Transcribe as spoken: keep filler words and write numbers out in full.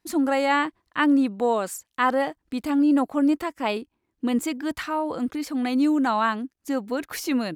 संग्राया आंनि बस आरो बिथांनि नखरनि थाखाय मोनसे गोथाव ओंख्रि संनायनि उनाव आं जोबोद खुसिमोन।